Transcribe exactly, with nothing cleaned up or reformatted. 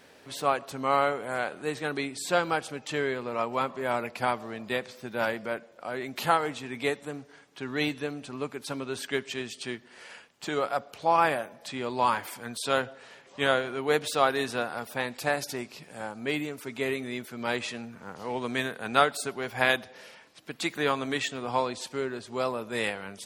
Website tomorrow. Uh, there's going to be so much material that I won't be able to cover in depth today, but I encourage you to get them, to read them, to look at some of the scriptures, to to apply it to your life. And so, you know, the website is a, a fantastic uh, medium for getting the information. Uh, all the minute, uh, notes that we've had, particularly on the mission of the Holy Spirit as well, are there. And